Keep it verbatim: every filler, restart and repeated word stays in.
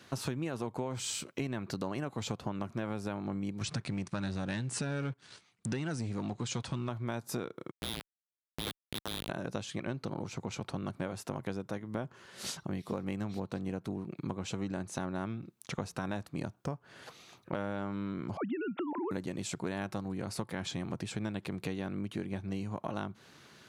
Az, hogy mi az okos, én nem tudom. Én okos otthonnak nevezem, ami most nekem itt van ez a rendszer, de én azért hívom okos otthonnak, mert igen, öntanulós okos otthonnak neveztem a kezetekbe, amikor még nem volt annyira túl magas a villanyszámlám, csak aztán lett miatta, um, hogy legyen, és akkor eltanulja a szokásaimat is, hogy ne nekem kelljen műtyörgetni néha a lámp.